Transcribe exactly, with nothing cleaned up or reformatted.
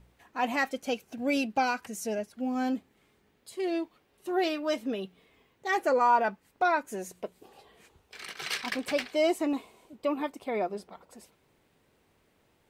I'd have to take three boxes, so that's one, two, three with me. That's a lot of boxes, but I can take this and don't have to carry all those boxes.